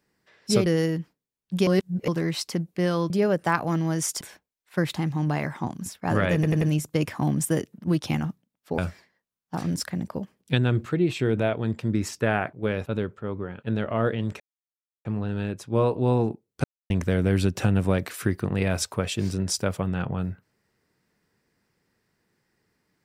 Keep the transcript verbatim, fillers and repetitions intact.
So to get builders to build, deal with that one was to first-time home buyer homes rather right. than, than these big homes that we can't afford. Yeah. That one's kind of cool. And I'm pretty sure that one can be stacked with other programs. And there are income limits. Well, we'll put a link there. There's a ton of like frequently asked questions and stuff on that one.